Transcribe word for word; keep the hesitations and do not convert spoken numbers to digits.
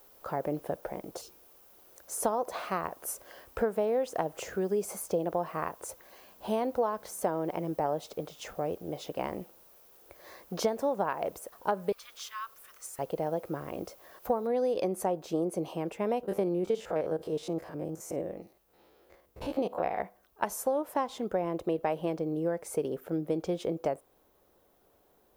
carbon footprint. Salt hats, purveyors of truly sustainable hats, hand-blocked, sewn, and embellished in Detroit, Michigan. Gentle Vibes, a vintage shop for the psychedelic mind, formerly Inside Jeans in Hamtramck, with a new Detroit location coming soon. Picnic Wear, a slow fashion brand made by hand in New York City from vintage and desert.